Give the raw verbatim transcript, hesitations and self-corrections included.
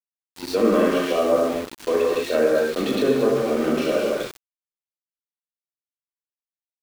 Die Sonneneinstrahlung, die Feuchtigkeit und die Temperatur entscheiden.